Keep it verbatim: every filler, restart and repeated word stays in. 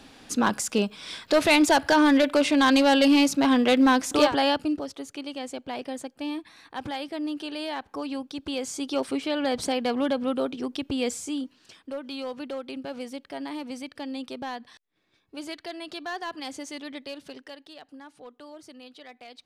Marks के। तो friends आपका हंड्रेड क्वेश्चन आने वाले हैं इसमें हंड्रेड मार्क्स के। अप्लाई आप इन पोस्टर्स के लिए कैसे अप्लाई कर सकते हैं? अप्लाई करने के लिए आपको यूकेपीएससी की official website W W W dot U के P S C dot G O V dot in पर विजिट करना है। विजिट करने के बाद विजिट करने के बाद आप नेसेसरी डिटेल फिल करके अपना फ़ोटो और सिग्नेचर अटैच